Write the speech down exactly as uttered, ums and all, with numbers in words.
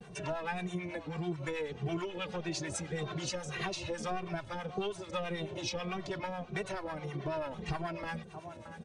واقعا این گروه به بلوغ خودش رسیده، بیش از هشت هزار نفر عضو داره. انشالله که ما بتوانیم با توانمند